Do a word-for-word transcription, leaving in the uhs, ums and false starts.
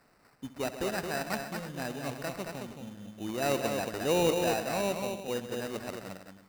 y que apenas además tienen algunos casos con, con cuidado con la pelota, ¿no? Como pueden tener los argentinos.